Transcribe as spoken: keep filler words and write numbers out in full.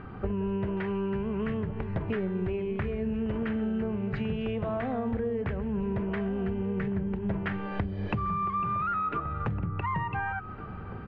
എന്നിൽ എന്നും ജീവാമൃതം.